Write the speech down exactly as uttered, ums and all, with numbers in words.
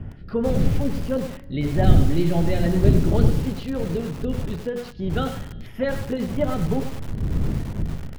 Comment fonctionnent les armes légendaires, la nouvelle grosse feature de Dofus Touch qui va faire plaisir à beaucoup.